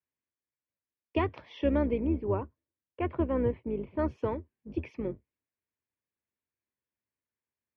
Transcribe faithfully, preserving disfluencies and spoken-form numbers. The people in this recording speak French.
quatre chemin des Misois, quatre-vingt-neuf mille cinq cents Dixmont